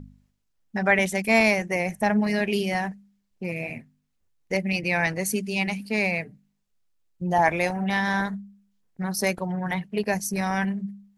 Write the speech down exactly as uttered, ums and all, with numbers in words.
Me parece que debe estar muy dolida, que definitivamente sí tienes que darle una, no sé, como una explicación